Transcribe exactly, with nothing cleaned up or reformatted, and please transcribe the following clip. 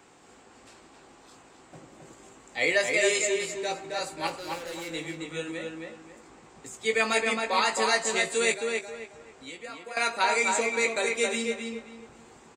Adidas का ये इसका पूरा स्मार्टफोन ये नेवी ब्लू में, इसके भी हमारे पाँच हजार छह सौ एक, ये भी आपको खा गई शॉप पे कल के दिन।